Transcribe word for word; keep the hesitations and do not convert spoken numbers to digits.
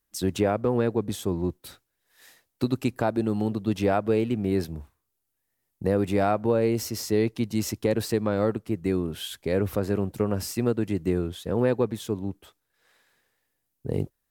O diabo é um ego absoluto. Tudo que cabe no mundo do diabo é ele mesmo. Né? O diabo é esse ser que disse, quero ser maior do que Deus, quero fazer um trono acima do de Deus. É um ego absoluto. Né?